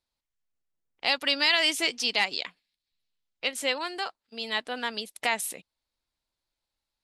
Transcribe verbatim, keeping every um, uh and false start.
El primero dice Jiraiya. El segundo, Minato Namikaze.